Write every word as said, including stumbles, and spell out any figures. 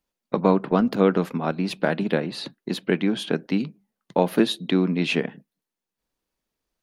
About one-third of Mali's paddy rice is produced at the Office du Niger.